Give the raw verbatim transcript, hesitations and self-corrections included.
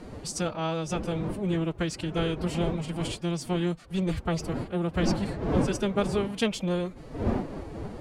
a zatem w Unii Europejskiej daje duże możliwości do rozwoju w innych państwach europejskich. Więc jestem bardzo wdzięczny